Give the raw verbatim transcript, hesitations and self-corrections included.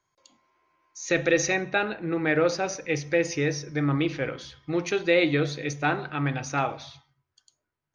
Se presentan numerosas especies de mamíferos, muchos de ellos están amenazados.